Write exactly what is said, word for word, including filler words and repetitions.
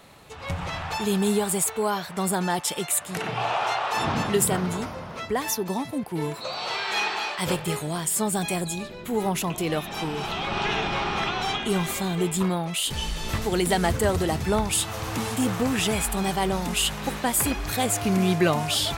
Les meilleurs espoirs dans un match exquis. Le samedi, place au grand concours. Avec des rois sans interdit pour enchanter leur cour. Et enfin, le dimanche, pour les amateurs de la planche, des beaux gestes en avalanche pour passer presque une nuit blanche.